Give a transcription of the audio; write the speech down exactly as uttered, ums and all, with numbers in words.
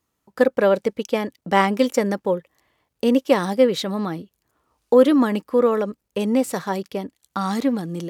ക്കർ പ്രവർത്തിപ്പിക്കാൻ ബാങ്കിൽ ചെന്നപ്പോൾ എനിക്ക് ആകെ വിഷമമായി. ഒരു മണിക്കൂറോളം എന്നെ സഹായിക്കാൻ ആരും വന്നില്ല.